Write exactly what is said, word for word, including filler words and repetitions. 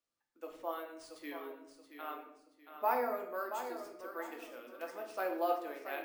the funds the to, funds to um, um, buy our own merch to, to bring to shows. And as much as I love doing that,